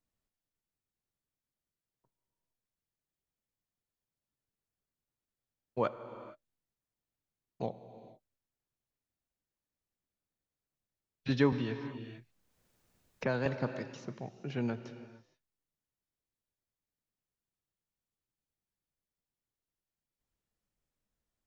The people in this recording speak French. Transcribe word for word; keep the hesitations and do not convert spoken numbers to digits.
Ouais. Bon, j'ai déjà oublié. Karel Capek, c'est bon, je note.